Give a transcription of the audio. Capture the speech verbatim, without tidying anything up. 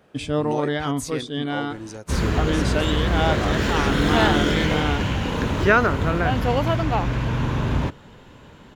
شرور أنفسنا ومن سيئات أعمالنا. 기아나 잘래? 아니 저거 사든가.